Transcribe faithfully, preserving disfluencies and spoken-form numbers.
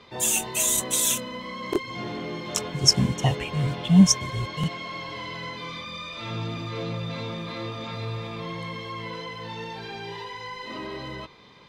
I'm just going to tap here just a little bit.